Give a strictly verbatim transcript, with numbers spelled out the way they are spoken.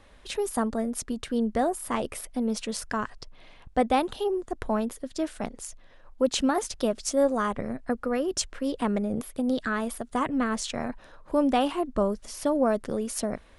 much resemblance between Bill Sikes and Mister Scott, but then came the points of difference, which must give to the latter a great preeminence in the eyes of that master whom they had both so worthily served.